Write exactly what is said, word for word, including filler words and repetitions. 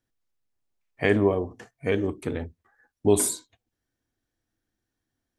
حلو أوي، حلو الكلام. بص،